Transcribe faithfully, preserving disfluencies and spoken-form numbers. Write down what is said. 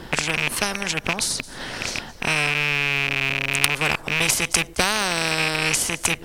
jeune femme, je pense. Euh, voilà, mais c'était pas, euh, c'était